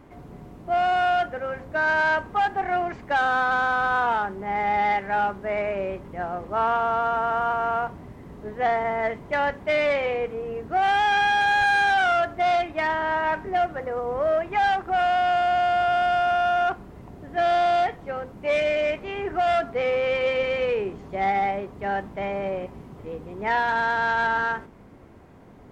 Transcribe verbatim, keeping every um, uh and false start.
Подружка, подружка, не роби цього, вже чотири годи як люблю його, вже чотири годи, ще чотири дня.